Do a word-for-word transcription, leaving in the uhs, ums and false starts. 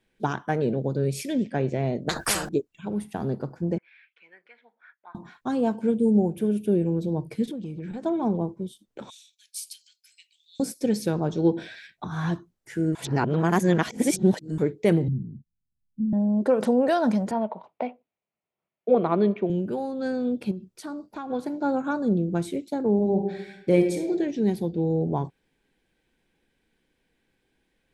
나, 난 이런 거를 싫으니까 이제 나가 얘기를 하고 싶지 않으니까. 근데 걔는 계속 막, 아, 야, 그래도 뭐 어쩌고저쩌고 이러면서 막 계속 얘기를 해달라는 거야. 그래서, 아, 진짜 그게 너무 스트레스여가지고, 아, 그, 나는 말하는 라지 절대 못. 음, 그럼 종교는 괜찮을 것 같아? 어, 나는 종교는 괜찮다고 생각을 하는 이유가 실제로 내 친구들 중에서도 막